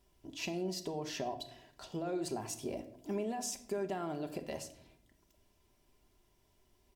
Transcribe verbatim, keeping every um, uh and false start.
chain store shops closed last year. I mean, let's go down and look at this.